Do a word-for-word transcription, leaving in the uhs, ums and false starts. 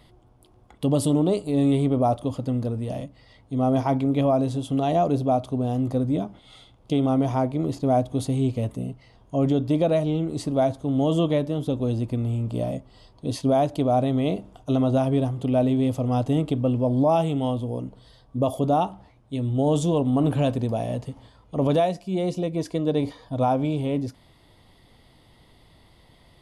तो बस उन्होंने यहीं पे बात को ख़त्म कर दिया है। इमाम हाकिम के हवाले से सुनाया और इस बात को बयान कर दिया कि इमाम हाकिम इस रिवायत को सही कहते हैं, और जो दीगर अहले इल्म इस रिवायत को मौज़ू कहते हैं उसका कोई ज़िक्र नहीं किया है। तो इस रिवायत के बारे में अल्लामा ज़ाहबी रहमतुल्लाह अलैहि फरमाते हैं कि बल वल्लाहि मौज़ून, बखुदा ये मौज़ू और मनगढ़ंत रिवायत है। और वजह इसकी है इसलिए कि इसके अंदर एक रावी है जिस